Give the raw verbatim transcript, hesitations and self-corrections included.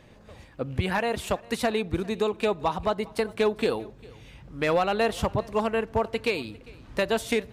বিহারের শক্তিশালী বিরোধী দলকেও বাহবা দিচ্ছেন কেউ কেউ। মেওয়ালালের শপথ গ্রহণের পর থেকেই তেজস্বীর